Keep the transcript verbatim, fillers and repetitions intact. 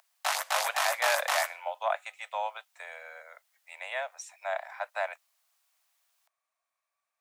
اول حاجه يعني الموضوع اكيد ليه ضوابط آه، دينيه، بس احنا حتى هنت